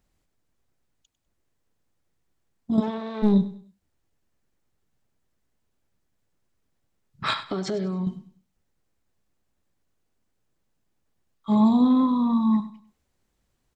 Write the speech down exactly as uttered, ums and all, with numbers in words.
아, 맞아요. 아,